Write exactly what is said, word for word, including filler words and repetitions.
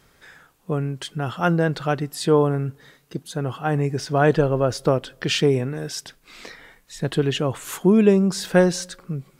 Und nach anderen Traditionen gibt es ja noch einiges weitere, was dort geschehen ist. Es ist natürlich auch Frühlingsfest.